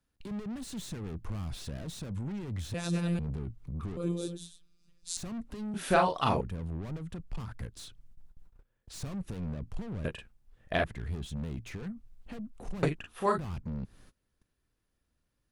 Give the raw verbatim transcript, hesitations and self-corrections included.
In the necessary process of re-examining the goods, something fell out of one of the pockets, something the poet, after his nature, had quite forgotten.